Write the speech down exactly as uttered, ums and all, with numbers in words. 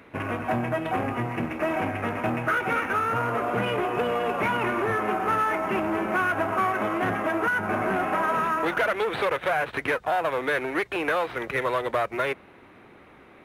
We've got to move sort of fast to get all of them in. Ricky Nelson came along about nine.